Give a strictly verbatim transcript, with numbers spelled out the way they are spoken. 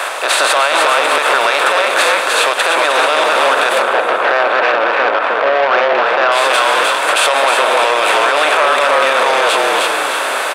It's designed to mimic your late wave, so it's going to be a little bit more difficult to transmit everything the full range of sound for someone who blows really hard on bugles